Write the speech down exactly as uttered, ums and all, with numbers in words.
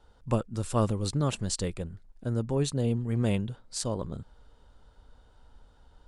But the father was not mistaken, and the boy's name remained Solomon.